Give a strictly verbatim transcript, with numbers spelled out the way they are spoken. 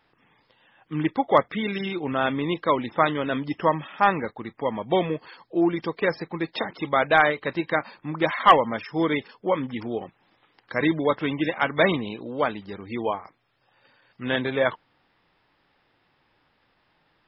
Mlipuko wa pili unaaminika ulifanywa na mjitoa mhanga kulipua mabomu, ulitokea sekunde chache baadaye katika mgahawa mashuhuri wa mji huo. Karibu watu wengine arobaini walijeruhiwa. Mnaendelea